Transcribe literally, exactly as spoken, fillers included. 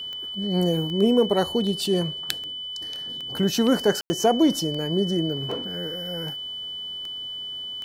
мимо проходите ключевых, так сказать, событий на медийном